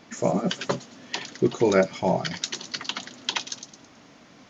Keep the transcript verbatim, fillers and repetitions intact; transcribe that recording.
five. We'll call that high.